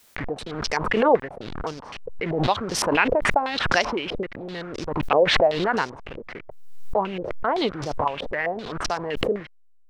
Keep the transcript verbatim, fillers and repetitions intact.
das wir nicht ganz genau wissen. Und in den Wochen bis zur Landtagswahl spreche ich mit Ihnen über die Baustellen der Landespolitik. Und eine dieser Baustellen, und zwar eine ziemlich